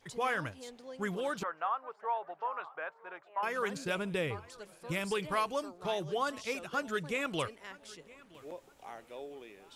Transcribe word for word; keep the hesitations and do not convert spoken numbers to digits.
Requirements. Rewards are non-withdrawable bonus bets that expire in seven days. Gambling problem? Call one eight hundred gambler. What our goal is